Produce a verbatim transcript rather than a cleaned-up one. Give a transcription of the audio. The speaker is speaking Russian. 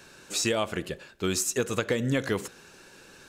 всей Африки. То есть это такая некая